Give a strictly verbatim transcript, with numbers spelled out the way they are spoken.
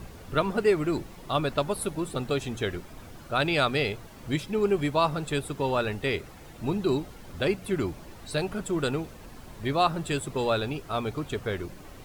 బ్రహ్మదేవుడు ఆమె తపస్సుకు సంతోషించాడు, కాని ఆమె విష్ణువును వివాహం చేసుకోవాలంటే ముందు దైత్యుడు శంఖచూడను వివాహం చేసుకోవాలని ఆమెకు చెప్పాడు.